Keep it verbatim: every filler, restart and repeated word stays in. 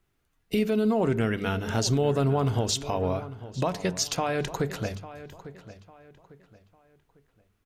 Even an ordinary man has more than one horsepower, but gets tired quickly.